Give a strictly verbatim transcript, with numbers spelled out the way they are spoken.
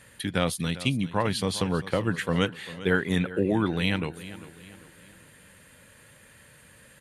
two thousand nineteen. You probably saw some of our coverage from it there in Orlando.